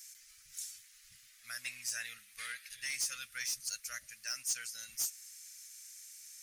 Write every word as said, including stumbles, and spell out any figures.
Manning's annual birthday celebrations attracted dancers and